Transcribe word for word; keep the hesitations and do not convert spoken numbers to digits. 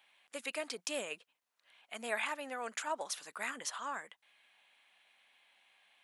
They've begun to dig, and they are having their own troubles, for the ground is hard.